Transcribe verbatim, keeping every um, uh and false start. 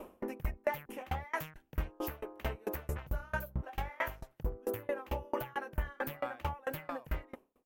to get that cash. Shoot the players, love to blast. We spent a whole lot of time in the mall and in the city.